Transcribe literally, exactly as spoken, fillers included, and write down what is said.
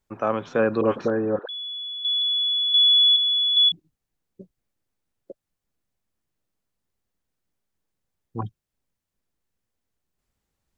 انت عامل فيها إيه؟ دورك ايه ولا؟